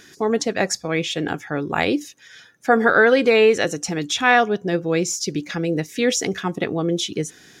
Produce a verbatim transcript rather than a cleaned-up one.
formative exploration of her life. From her early days as a timid child with no voice to becoming the fierce and confident woman she is